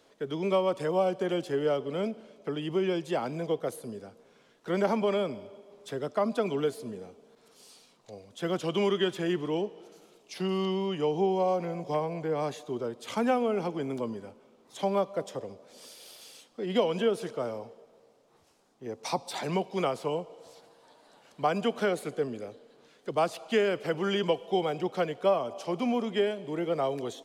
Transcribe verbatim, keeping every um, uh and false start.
누군가와 대화할 때를 제외하고는 별로 입을 열지 않는 것 같습니다. 그런데 한 번은 제가 깜짝 놀랐습니다. 어, 제가 저도 모르게 제 입으로 주 여호와는 광대하시도다 찬양을 하고 있는 겁니다. 성악가처럼. 이게 언제였을까요? 예, 밥 잘 먹고 나서 만족하였을 때입니다. 그러니까 맛있게 배불리 먹고 만족하니까 저도 모르게 노래가 나온 것이죠.